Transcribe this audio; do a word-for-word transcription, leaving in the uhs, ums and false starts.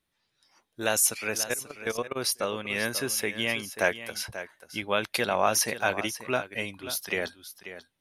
Las reservas de oro estadounidenses seguían intactas, igual que la base agrícola e industrial.